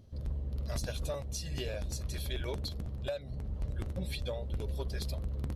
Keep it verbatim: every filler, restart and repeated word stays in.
Un certain Tillières s'était fait l'hôte, l'ami, le confident de nos protestants.